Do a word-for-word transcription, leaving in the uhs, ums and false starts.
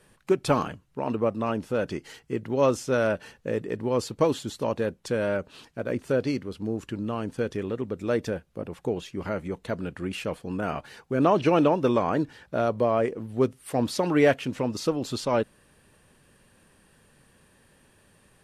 Good time, round about nine thirty. It was uh, it, it was supposed to start at uh, at eight thirty. It was moved to nine thirty a little bit later. But of course, you have your cabinet reshuffle now. We are now joined on the line uh, by with from some reaction from the civil society.